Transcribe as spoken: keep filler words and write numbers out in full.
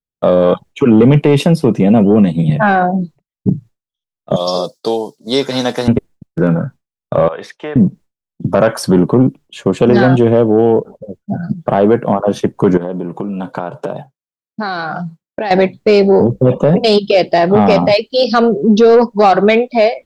जो लिमिटेशंस होती है ना वो नहीं है। हाँ। आ, तो ये कहीं ना कहीं आ, इसके बरक्स बिल्कुल सोशलिज्म हाँ। जो है वो प्राइवेट ओनरशिप को जो है बिल्कुल नकारता है। हाँ, प्राइवेट पे वो वो कहता है नहीं कहता है, वो हाँ कहता है कि हम जो गवर्नमेंट है